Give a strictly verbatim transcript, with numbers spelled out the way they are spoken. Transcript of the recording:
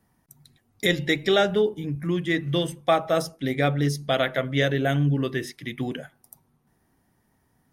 El teclado incluye dos patas plegables para cambiar el ángulo de escritura.